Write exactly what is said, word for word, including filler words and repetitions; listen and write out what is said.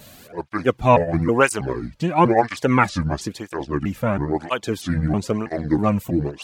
a big part on your resume. I'm just a massive, massive two thousand A D fan, and I'd like to have seen you on some longer run formats.